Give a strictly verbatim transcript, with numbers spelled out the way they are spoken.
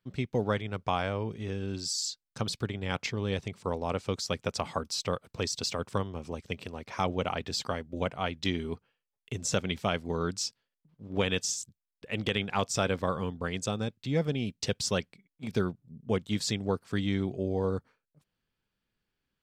people writing a bio is comes pretty naturally. I think for a lot of folks, like that's a hard start place to start from, of like thinking like, how would I describe what I do in seventy-five words when it's, and getting outside of our own brains on that. Do you have any tips, like either what you've seen work for you or